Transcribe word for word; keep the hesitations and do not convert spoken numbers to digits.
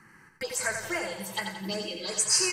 Makes her friends and Megan likes cheer.